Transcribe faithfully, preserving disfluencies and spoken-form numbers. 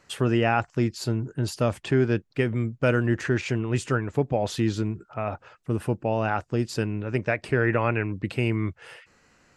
for the athletes and, and stuff too, that give them better nutrition, at least during the football season, uh, for the football athletes. And I think that carried on and became